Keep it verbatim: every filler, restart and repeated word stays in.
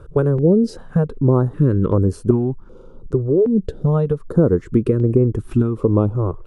When I once had my hand on his door, the warm tide of courage began again to flow from my heart.